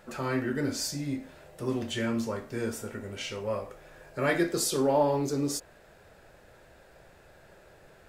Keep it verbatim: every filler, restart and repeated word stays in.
Time you're going to see the little gems like this that are going to show up. And I get the sarongs and the